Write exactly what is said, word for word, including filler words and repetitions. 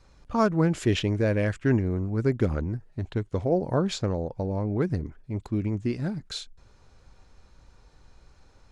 Pod went fishing that afternoon with a gun and took the whole arsenal along with him, including the axe.